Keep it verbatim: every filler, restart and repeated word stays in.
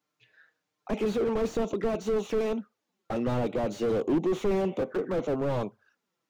I consider myself a Godzilla fan. I'm not a Godzilla Uber fan, but correct me if I'm wrong.